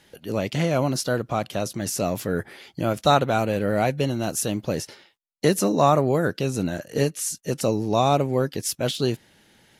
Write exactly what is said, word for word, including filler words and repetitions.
like, hey, I want to start a podcast myself, or, you know, I've thought about it, or I've been in that same place. It's a lot of work, isn't it? It's, it's a lot of work, especially if